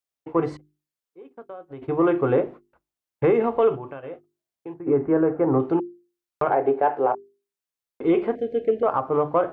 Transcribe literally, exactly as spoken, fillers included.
কৰিছে। এই ক্ষেত্ৰত দেখিবলৈ গ'লে সেইসকল ভোটাৰে কিন্তু এতিয়ালৈকে নতুন আইডি কাৰ্ড লাভ। এই ক্ষেত্ৰতে কিন্তু আপোনালোকৰ